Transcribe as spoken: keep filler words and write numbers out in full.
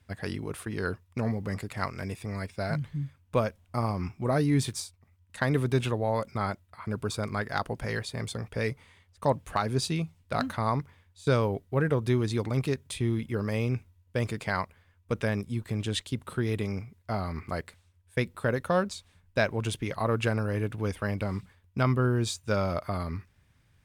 like how you would for your normal bank account and anything like that. Mm-hmm. But um, what I use, it's kind of a digital wallet, not one hundred percent like Apple Pay or Samsung Pay. It's called privacy dot com. Mm-hmm. So what it'll do is you'll link it to your main bank account, but then you can just keep creating um, like fake credit cards that will just be auto-generated with random numbers, the um,